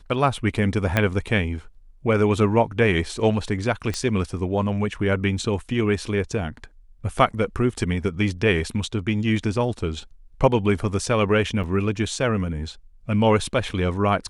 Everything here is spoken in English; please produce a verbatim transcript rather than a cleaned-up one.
At last we came to the head of the cave, where there was a rock dais almost exactly similar to the one on which we had been so furiously attacked, a fact that proved to me that these dais must have been used as altars, probably for the celebration of religious ceremonies, and more especially of rites